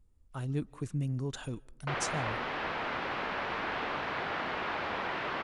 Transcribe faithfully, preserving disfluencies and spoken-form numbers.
I look with mingled hope and terror.